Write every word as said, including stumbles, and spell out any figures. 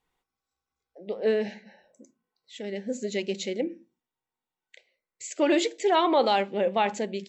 Şöyle hızlıca geçelim. Psikolojik travmalar var, var tabii